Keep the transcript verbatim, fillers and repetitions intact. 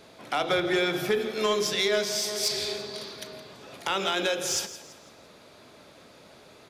Aber wir finden uns erst an einer